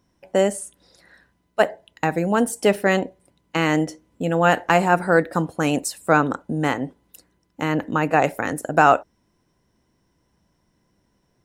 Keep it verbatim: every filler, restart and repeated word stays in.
this, but everyone's different. And you know what? I have heard complaints from men and my guy friends about